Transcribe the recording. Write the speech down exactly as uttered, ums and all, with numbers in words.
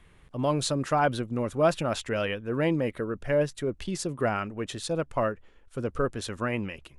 Among some tribes of northwestern Australia, the rainmaker repairs to a piece of ground which is set apart for the purpose of rainmaking.